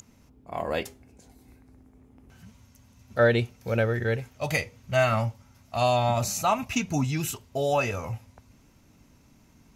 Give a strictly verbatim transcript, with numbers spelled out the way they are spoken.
All right. Alrighty, whenever you're ready. Okay, now, uh, some people use oil